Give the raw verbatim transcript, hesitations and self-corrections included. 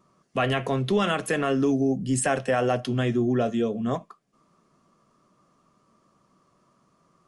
Baina kontuan hartzen al dugu gizartea aldatu nahi dugula diogunok?